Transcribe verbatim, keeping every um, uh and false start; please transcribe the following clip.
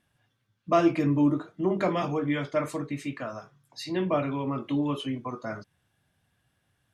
Valkenburg nunca más volvió a estar fortificada, sin embargo mantuvo su importancia.